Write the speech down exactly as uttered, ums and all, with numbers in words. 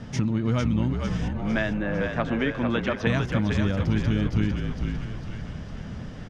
Och vi har med någon. Men det som vi kunde lägga till kan man säga att